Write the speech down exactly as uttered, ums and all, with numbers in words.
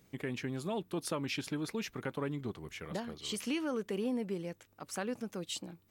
никогда ничего не знал. Тот самый счастливый случай, про который анекдоты вообще да, рассказывают. Да, счастливый лотерейный билет. Абсолютно точно.